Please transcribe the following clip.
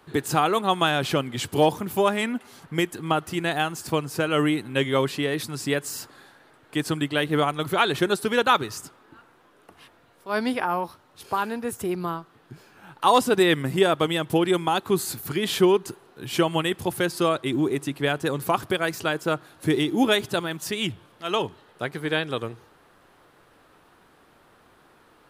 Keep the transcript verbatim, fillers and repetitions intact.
Bezahlung haben wir ja schon gesprochen vorhin mit Martina Ernst von Salary Negotiations. Jetzt geht es um die gleiche Behandlung für alle. Schön, dass du wieder da bist. Freue mich auch. Spannendes Thema. Außerdem hier bei mir am Podium Markus Frischut, Jean Monnet-Professor, E U-Ethikwerte und Fachbereichsleiter für E U-Recht am M C I. Hallo. Danke für die Einladung.